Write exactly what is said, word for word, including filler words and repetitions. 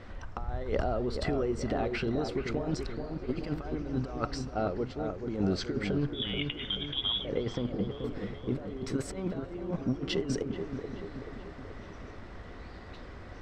I uh, was too lazy to actually list which ones. You can find them in the docs, uh, which will be in the description. At async to the same value, which is a